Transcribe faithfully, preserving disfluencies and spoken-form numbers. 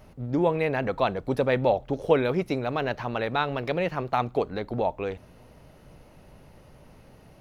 ด้วงเนี่ยนะเดี๋ยวก่อนเดี๋ยวกูจะไปบอกทุกคนแล้วที่จริงแล้วมันทำอะไรบ้างมันก็ไม่ได้ทำตามกฎเลยกูบอกเลย